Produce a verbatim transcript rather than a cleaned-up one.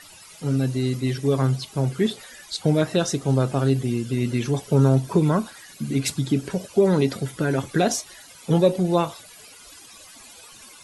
on a des, des joueurs un petit peu en plus. Ce qu'on va faire, c'est qu'on va parler des, des, des joueurs qu'on a en commun, expliquer pourquoi on les trouve pas à leur place. On va pouvoir